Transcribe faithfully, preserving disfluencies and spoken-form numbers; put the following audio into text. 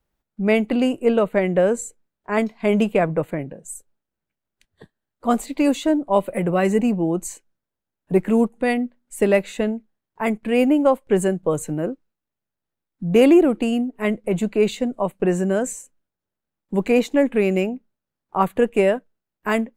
mentally ill offenders and handicapped offenders. Constitution of advisory boards, recruitment, selection and training of prison personnel, daily routine and education of prisoners, vocational training, aftercare and